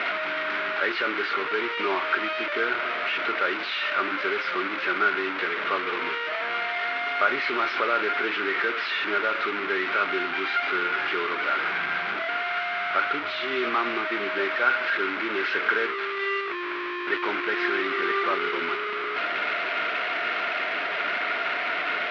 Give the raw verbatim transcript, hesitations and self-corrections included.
Aici am descoperit noua critică și tot aici am înțeles condiția mea de intelectual român. Parisul m-a spălat de prejudecăți și mi-a dat un veritabil gust european. Atunci m-am vindecat, îmi vine să cred, de complexele intelectuale române.